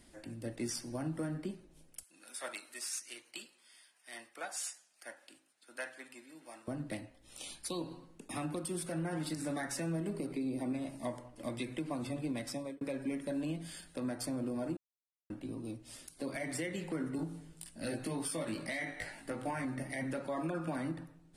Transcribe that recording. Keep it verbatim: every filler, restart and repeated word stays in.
that is one twenty, sorry, this eighty and plus thirty, so that will give you one ten. So हमको choose करना है which is the maximum value, क्योंकि हमें objective function की maximum value calculate करनी है, तो maximum value हमारी ट्वेंटी हो गई। तो एट z इक्वल टू, तो sorry at the point, at the corner point